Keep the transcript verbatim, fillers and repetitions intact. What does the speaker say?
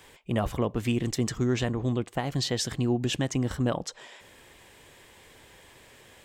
In de afgelopen vierentwintig uur zijn er honderdvijfenzestig nieuwe besmettingen gemeld.